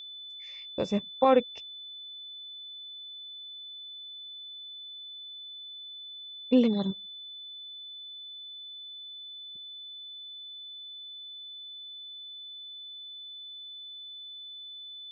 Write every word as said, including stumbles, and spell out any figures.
Entonces, ¿por qué? Claro.